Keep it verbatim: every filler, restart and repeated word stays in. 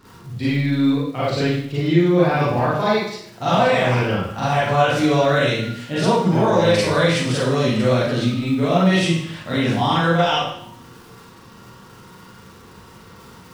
Do oh, so? Can you have a bar fight? Oh yeah, no? I have quite a few already. And it's open world okay. exploration, which I really enjoy because you can go on a mission or you just wander about.